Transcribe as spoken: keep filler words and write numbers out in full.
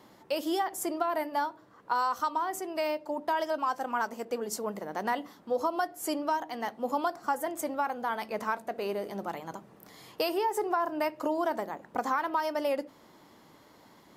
Yahya Sinwar എന്ന ഹമാസിന്റെ കൂട്ടാളികൾ മാത്രമാണ് അദ്ദേഹത്തെ വിളിച്ചുകൊണ്ടിരുന്നത്. എന്നാൽ മുഹമ്മദ് സിൻവാർ എന്ന മുഹമ്മദ് ഹസൻ സിൻവാർ എന്താണ് യഥാർത്ഥ പേര് എന്ന് പറയുന്നത്. യഹിയ സിൻവാറിന്റെ ക്രൂരതകൾ പ്രധാനമായും വല്ല